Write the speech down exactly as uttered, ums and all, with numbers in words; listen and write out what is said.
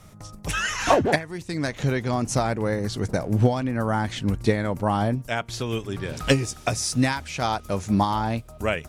Everything that could have gone sideways with that one interaction with Dan O'Brien absolutely did. Is a snapshot of my right